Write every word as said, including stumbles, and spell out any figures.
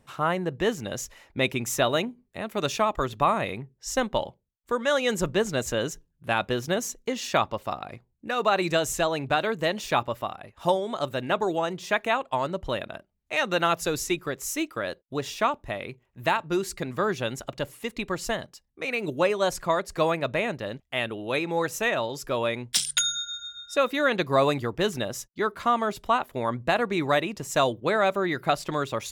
behind the business, making selling, and for the shoppers buying, simple. For millions of businesses, that business is Shopify. Nobody does selling better than Shopify, home of the number one checkout on the planet. And the not-so-secret secret, with Shop Pay, that boosts conversions up to fifty percent, meaning way less carts going abandoned and way more sales going... So if you're into growing your business, your commerce platform better be ready to sell wherever your customers are